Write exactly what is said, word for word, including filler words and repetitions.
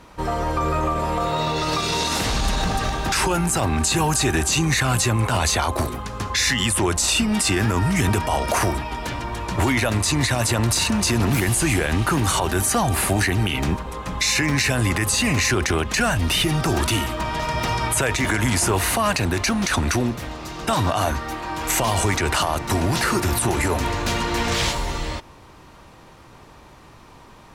川藏交界的金沙江大峡谷是一座清洁能源的宝库。为让金沙江清洁能源资源更好地造福人民，深山里的建设者战天斗地。在这个绿色发展的征程中，档案发挥着它独特的作用。